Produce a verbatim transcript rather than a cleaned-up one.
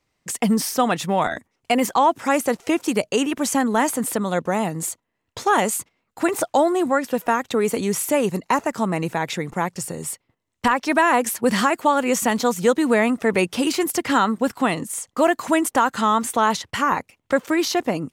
and so much more. And is all priced at fifty to eighty percent less than similar brands. Plus, Quince only works with factories that use safe and ethical manufacturing practices. Pack your bags with high-quality essentials you'll be wearing for vacations to come with Quince. Go to quince.com slash pack for free shipping